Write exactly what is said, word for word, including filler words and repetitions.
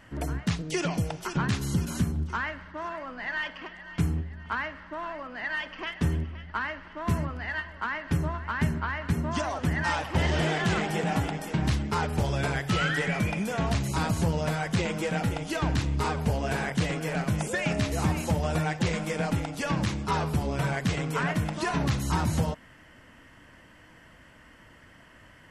Get off. I've fallen and I can't. I've fallen and I can't. I've fallen and I, I've fallen. I've, I've fallen Yo, and I can't get up. I've fallen and I can't get up. No, I've fallen and I can't get up. Yo, I've fallen and I can't get up. See, I've fallen and I can't get up. Yo, I've fallen and I can't get up. Yo, I've fallen.